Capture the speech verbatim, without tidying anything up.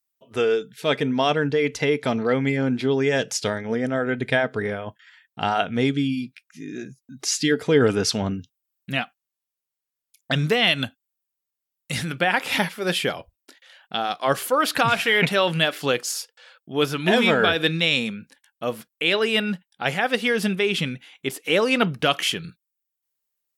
The fucking modern day take on Romeo and Juliet starring Leonardo DiCaprio. Uh, maybe steer clear of this one. Yeah. And then, in the back half of the show, uh, our first cautionary tale of Netflix was a movie Ever. by the name of Alien. I have it here as Invasion. It's Alien Abduction.